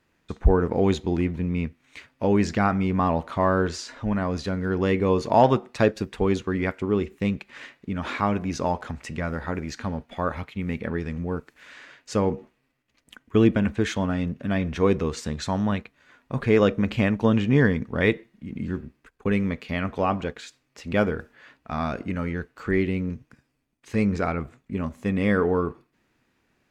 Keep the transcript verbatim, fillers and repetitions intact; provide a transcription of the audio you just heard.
supportive, always believed in me, always got me model cars when I was younger, Legos, all the types of toys where you have to really think, you know, how do these all come together? How do these come apart? How can you make everything work? So really beneficial, and I and I enjoyed those things. So I'm like, okay, like mechanical engineering, right? You're putting mechanical objects together. Uh, you know, you're creating things out of, you know, thin air, or